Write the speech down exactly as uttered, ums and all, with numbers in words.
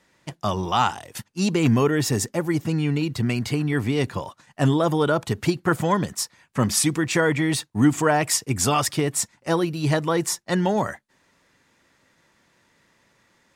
alive. eBay Motors has everything you need to maintain your vehicle and level it up to peak performance, from superchargers, roof racks, exhaust kits, L E D headlights, and more.